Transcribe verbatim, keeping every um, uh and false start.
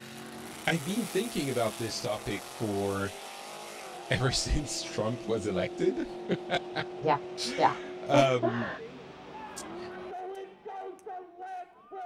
I've been thinking about this topic for ever since Trump was elected. Yeah, yeah. um,